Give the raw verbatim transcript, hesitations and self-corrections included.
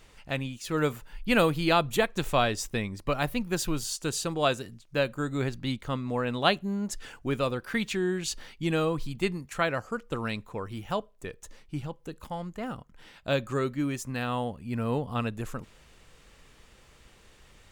and he sort of, you know, he objectifies things. But I think this was to symbolize that, that Grogu has become more enlightened with other creatures. You know, he didn't try to hurt the Rancor. He helped it. He helped it calm down. Uh, Grogu is now, you know, on a different